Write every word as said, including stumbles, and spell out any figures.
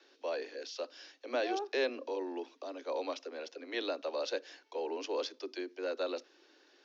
vaiheessa. Ja mä Joo. just en ollut ainakaan omasta mielestäni millään tavalla se koulun suosittu tyyppi tai tällaista.